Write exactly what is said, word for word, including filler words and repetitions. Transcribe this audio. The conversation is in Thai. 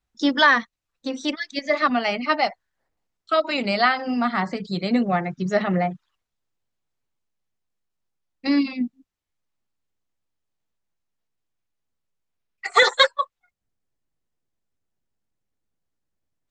กิฟต์ล่ะกิฟต์คิดว่ากิฟต์จะทำอะไรถ้าแบบเข้าไปอยู่ในร่างมหาเศรษฐีได้หนึ่งวันนะกิฟต์จะทำอะไรอืม